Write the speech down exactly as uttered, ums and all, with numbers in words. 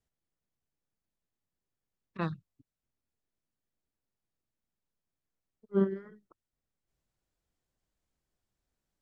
ค่ะอืม